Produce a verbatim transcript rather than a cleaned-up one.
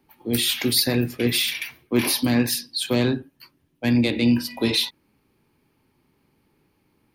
Wish to sell fish which smells swell when getting squished.